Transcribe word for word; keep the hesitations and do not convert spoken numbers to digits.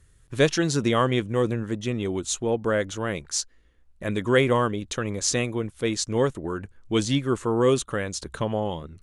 Veterans of the Army of Northern Virginia would swell Bragg's ranks, and the great army, turning a sanguine face northward, was eager for Rosecrans to come on.